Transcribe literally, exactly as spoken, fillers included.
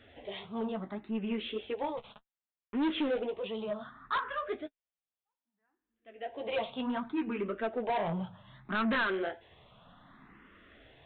Мне бы такие вьющиеся волосы, ничего бы не пожалела. А вдруг это... Тогда кудряшки мелкие были бы, как у барана. Правда, Анна?